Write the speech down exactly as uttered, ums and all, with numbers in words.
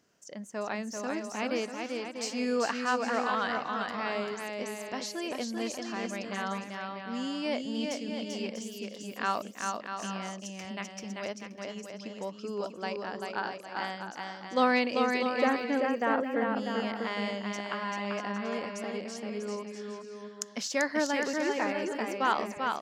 And so I'm so, so excited, so excited to have her on, because especially in this time right now, we need to be seeking out, out and connecting with these people who light us up. And Lauren is definitely that for me, and I am really excited to share her light with you guys as well.